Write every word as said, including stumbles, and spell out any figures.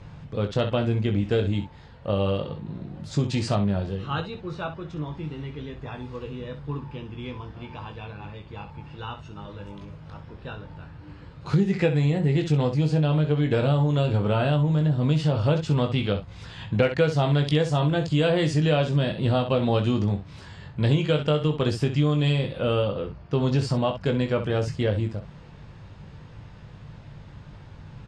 चार पाँच दिन के भीतर ही आ, सूची सामने आ जाएगी। हाजीपुर से आपको चुनौती देने के लिए तैयारी हो रही है, पूर्व केंद्रीय मंत्री कहा जा रहा है कि आपके खिलाफ चुनाव लड़ेंगे, आपको क्या लगता है? कोई दिक्कत नहीं है। देखिए, चुनौतियों से ना मैं कभी डरा हूँ ना घबराया हूँ। मैंने हमेशा हर चुनौती का डटकर सामना किया सामना किया है, इसीलिए आज मैं यहाँ पर मौजूद हूँ। नहीं करता तो परिस्थितियों ने तो मुझे समाप्त करने का प्रयास किया ही था।